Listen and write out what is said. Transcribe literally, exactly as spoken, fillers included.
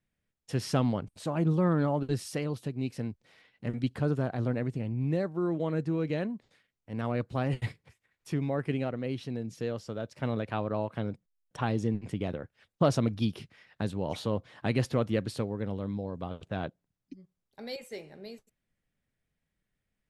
to someone. So I learned all this sales techniques, and and because of that, I learned everything I never want to do again. And now I apply it to marketing automation and sales. So that's kind of like how it all kind of ties in together. Plus, I'm a geek as well. So I guess throughout the episode, we're going to learn more about that. Amazing. Amazing.